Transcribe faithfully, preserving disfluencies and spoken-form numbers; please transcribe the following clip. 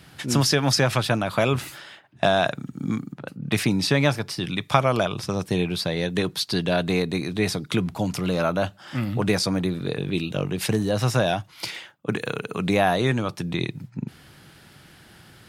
Så måste jag, måste jag i alla fall känna själv. Eh, det finns ju en ganska tydlig parallell så att det är det du säger. Det uppstyrda, det, det, det är som klubbkontrollerade mm. och det som är det vilda och det fria så att säga. Och det, och det är ju nu att det,